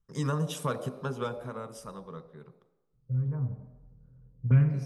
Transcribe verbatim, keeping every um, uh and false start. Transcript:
İnan hiç fark etmez, ben kararı sana bırakıyorum. Öyle mi? Ben